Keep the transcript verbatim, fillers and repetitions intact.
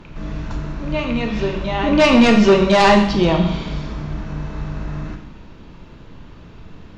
У меня нет занятия. У меня нет занятия.